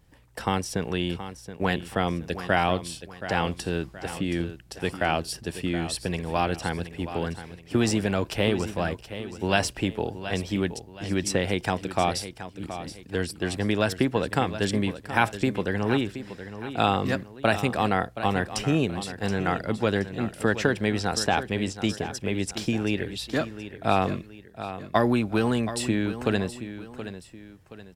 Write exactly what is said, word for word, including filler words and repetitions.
constantly, constantly went from the crowds from the crowds down to the few, to the crowds to the few, spending a lot of time with people. And he was even okay with like less people. And he would he would say, hey, count the cost. There's there's gonna be less people that come. There's gonna be half the people they're gonna leave. Um, yep. But I think on our on our teams and in our whether in, for a church, maybe it's not staff, maybe it's deacons, maybe it's key leaders. Yep. Um, are we willing to put in the